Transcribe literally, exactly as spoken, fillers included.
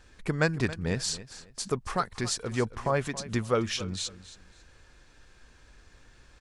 commended, miss, to the practice of your private devotions.